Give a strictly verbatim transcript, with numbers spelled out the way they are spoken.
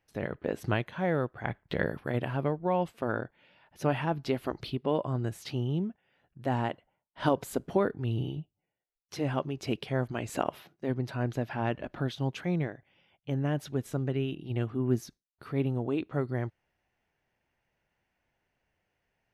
therapist, my chiropractor, right? I have a rolfer. So I have different people on this team that help support me to help me take care of myself. There have been times I've had a personal trainer, and that's with somebody, you know, who was creating a weight program.